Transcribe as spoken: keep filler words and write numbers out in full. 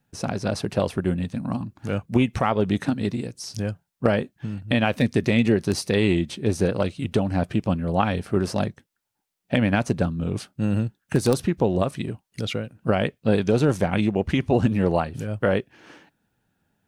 criticize us or tell us we're doing anything wrong. Yeah. We'd probably become idiots. Yeah. Right. Mm-hmm. And I think the danger at this stage is that like you don't have people in your life who are just like, hey man, that's a dumb move. Mm-hmm. Because those people love you. That's right. Right. Like, those are valuable people in your life. Yeah. Right.